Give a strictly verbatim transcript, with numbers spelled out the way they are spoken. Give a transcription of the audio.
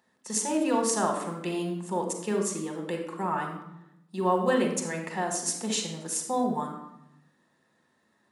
To save yourself from being thought guilty of a big crime, you are willing to incur suspicion of a small one.